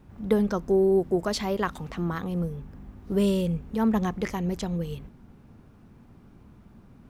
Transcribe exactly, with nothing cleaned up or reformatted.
เดินกับกูกูก็ใช้หลักของธรรมะไงมึงเวรย่อมระงับด้วยการไม่จองเวร